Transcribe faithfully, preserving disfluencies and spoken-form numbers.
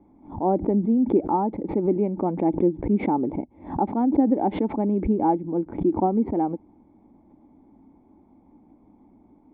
और तंजीम के आठ सिविलियन कॉन्ट्रैक्टर्स भी शामिल हैं। अफगान सदर अशरफ गनी भी आज मुल्क की कौमी सलामती